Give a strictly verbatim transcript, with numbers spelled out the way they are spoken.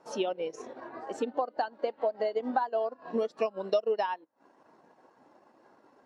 Es importante poner en valor nuestro mundo rural.